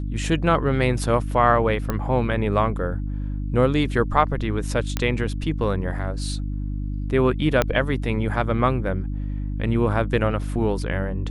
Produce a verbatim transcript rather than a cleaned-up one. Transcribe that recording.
You should not remain so far away from home any longer, nor leave your property with such dangerous people in your house. They will eat up everything you have among them, and you will have been on a fool's errand.